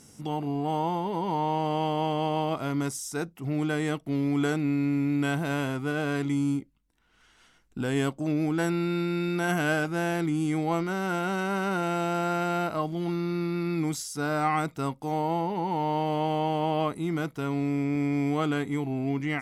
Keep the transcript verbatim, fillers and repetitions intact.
ضراء مسته ليقولن هذا لي ليقولن هذا لي وما أظن الساعة قائمة ولئن رجعت